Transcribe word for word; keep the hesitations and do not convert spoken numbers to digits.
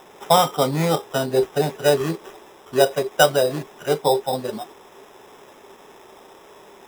Franck connurent un destin tragique qui affecta David très profondément.